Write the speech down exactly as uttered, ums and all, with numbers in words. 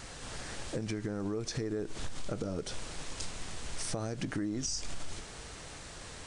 and you're going to rotate it about five degrees